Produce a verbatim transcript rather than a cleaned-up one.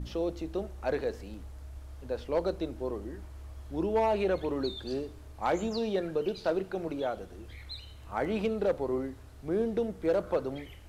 சோசித்தும் அர்ஹசி. இந்த ஸ்லோகத்தின் பொருள், உருவாகிற பொருளுக்கு அழிவு என்பது தவிர்க்க முடியாதது. அழிகின்ற பொருள் மீண்டும் பிறப்பதும்